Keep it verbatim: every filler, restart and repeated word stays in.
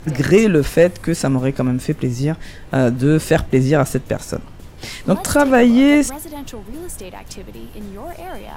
malgré le fait que ça m'aurait quand même fait plaisir euh, de faire plaisir à cette personne. Donc travailler